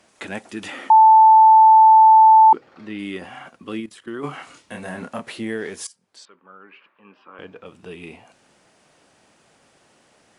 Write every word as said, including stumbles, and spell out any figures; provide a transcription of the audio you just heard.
connected the bleed screw, and then up here it's submerged inside of the